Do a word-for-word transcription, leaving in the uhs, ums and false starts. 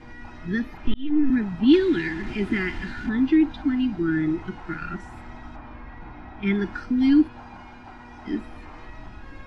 The Theme Revealer is at one hundred twenty-one across, and the clue is